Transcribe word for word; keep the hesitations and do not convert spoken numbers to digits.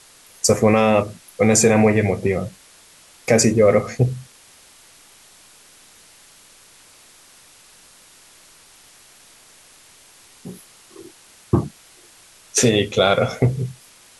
Esa fue una, una escena muy emotiva. Casi lloro. Sí, claro.